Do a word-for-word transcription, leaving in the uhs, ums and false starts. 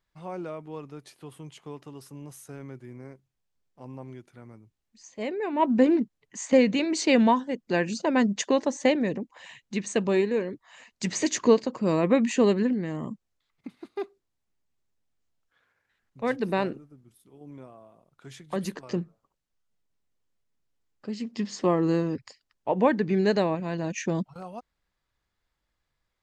Hala bu arada Cheetos'un çikolatalısını nasıl sevmediğini anlam getiremedim. Sevmiyorum abi. Benim sevdiğim bir şeyi mahvettiler. Düşünsene ben çikolata sevmiyorum. Cipse bayılıyorum. Cipse çikolata koyuyorlar. Böyle bir şey olabilir mi ya? Bu arada ben Cipslerde de bir sürü. Oğlum ya. Kaşık cips acıktım. vardı. Kaşık cips vardı, evet. Aa, bu arada Bim'de de var hala şu an. Hala var.